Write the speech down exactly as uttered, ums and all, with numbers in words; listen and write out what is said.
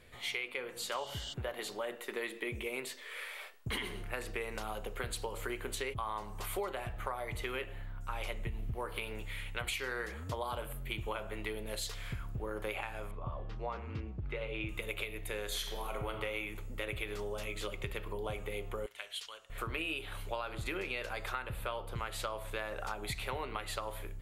shakeout itself that has led to those big gains has been uh, the principle of frequency. Um, before that, prior to it, I had been working, and I'm sure a lot of people have been doing this, where they have uh, one day dedicated to squat or one day dedicated to legs, like the typical leg day bro type split. For me, while I was doing it, I kind of felt to myself that I was killing myself